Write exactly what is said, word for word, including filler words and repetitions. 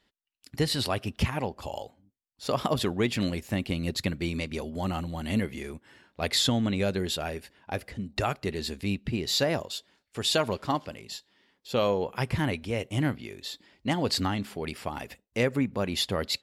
this is like a cattle call. So I was originally thinking it's going to be maybe a one-on-one interview, like so many others I've I've conducted as a V P of sales for several companies. So I kind of get interviews. Now it's nine forty-five. Everybody starts